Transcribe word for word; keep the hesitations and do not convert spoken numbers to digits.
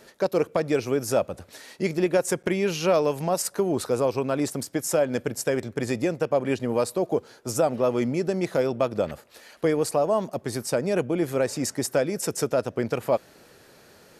которых поддерживает Запад. Их делегация приезжала в Москву, сказал журналистам специальный представитель президента по Ближнему Востоку, замглавы МИДа Михаил Богданов. По его словам, оппозиционеры были в российской столице, цитата по Интерфаксу.